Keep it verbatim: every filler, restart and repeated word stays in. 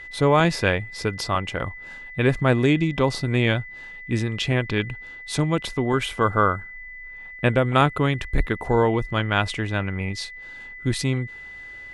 So I say, said Sancho, and if my lady Dulcinea is enchanted, so much the worse for her. And I'm not going to pick a quarrel with my master's enemies, who seem